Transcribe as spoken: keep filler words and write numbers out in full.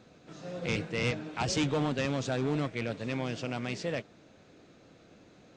Este, así como tenemos algunos que lo tenemos en zona maicera.